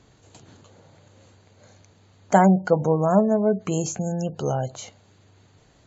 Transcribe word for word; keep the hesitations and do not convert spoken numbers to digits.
танька буланова песня не плачь.